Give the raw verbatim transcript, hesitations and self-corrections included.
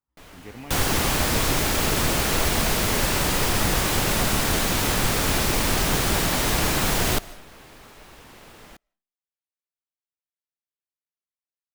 Германия.